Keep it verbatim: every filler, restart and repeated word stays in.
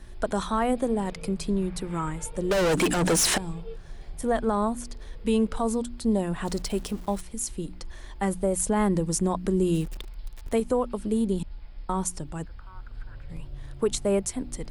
but the higher the lad continued to rise, the lower the others fell, till at last, being puzzled to know how to take him off his feet, as their slander was not believed, they thought of leading him faster by the path of flattery, which they attempted,